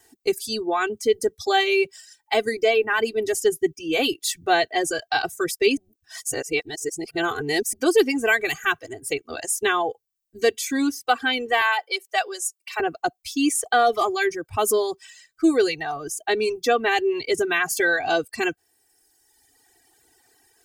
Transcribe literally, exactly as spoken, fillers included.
if he wanted to play every day, not even just as the D H, but as a, a first base. Those are things that aren't going to happen in Saint Louis. Now, the truth behind that, if that was kind of a piece of a larger puzzle, who really knows? I mean, Joe Maddon is a master of kind of